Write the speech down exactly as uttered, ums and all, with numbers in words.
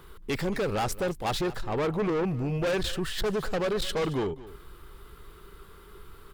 এখানকার রাস্তার পাশের খাবারগুলো মুম্বাইয়ের সুস্বাদু খাবারের স্বর্গ।